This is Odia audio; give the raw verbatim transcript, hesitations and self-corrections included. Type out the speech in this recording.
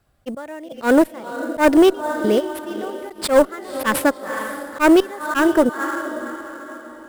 ବିବରଣୀ ଅନୁସାରେ ପଦ୍ମିନୀ ଥିଲେ ସିଲୋନ୍ର ଚୌହାନ ଶାସକ ହମିର ସାଙ୍ଗ